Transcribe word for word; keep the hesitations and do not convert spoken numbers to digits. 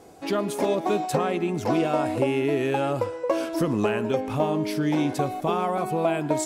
Drums forth the tidings, we are here, from land of palm tree to far off land of